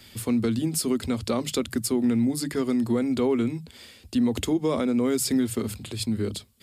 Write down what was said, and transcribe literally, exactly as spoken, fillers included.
von Berlin zurück nach Darmstadt gezogenen Musikerin Gwen Dolan, die im Oktober eine neue Single veröffentlichen wird.